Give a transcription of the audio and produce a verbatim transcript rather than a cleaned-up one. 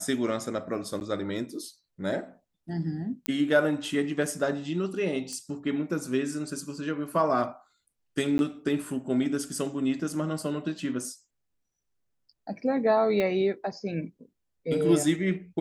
segurança na produção dos alimentos, né? Uhum. E garantir a diversidade de nutrientes, porque muitas vezes, não sei se você já ouviu falar, tem, tem comidas que são bonitas, mas não são nutritivas. Ah, que legal. E aí, assim... Inclusive,